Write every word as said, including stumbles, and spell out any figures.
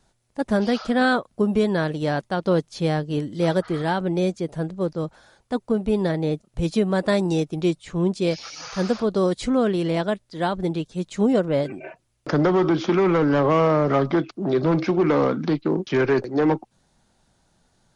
다 단다 키라 군비나리아 따도 지역이 레가디라브네 제 단도보도 딱 군비나네 배주마다니 딘데 중제 단도보도 출로리 레가디라브딘데 개 중요해 단도보도 출로라 레가 라게 니돈 주고라 레교 제레 냐마